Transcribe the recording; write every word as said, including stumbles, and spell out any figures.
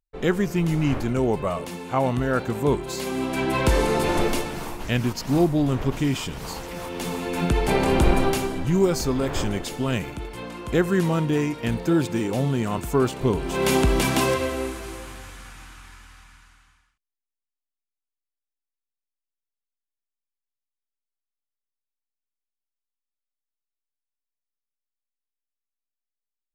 Everything you need to know about how America votes and its global implications. U S Election Explained. Every Monday and Thursday only on First Post.